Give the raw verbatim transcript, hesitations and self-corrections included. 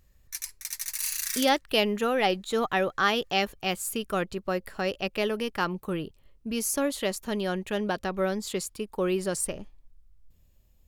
ইয়াত কেন্দ্ৰ, ৰাজ্য আৰু আই এফ এছ চি কৰ্তৃপক্ষই একেলগে কাম কৰি বিশ্বৰ শ্ৰেষ্ঠ নিয়ন্ত্ৰণ বাতাবৰণ সৃষ্টি কৰিযছে।